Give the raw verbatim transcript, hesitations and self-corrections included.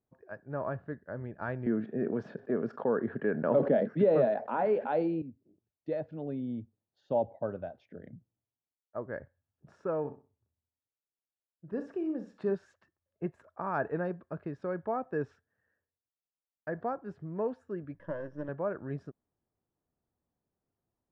No, I fig- I mean, I knew it was it was Corey who didn't know. Okay, yeah, yeah. I I definitely saw part of that stream. Okay, so this game is just it's odd, and I okay. So I bought this. I bought this mostly because, and I bought it recently.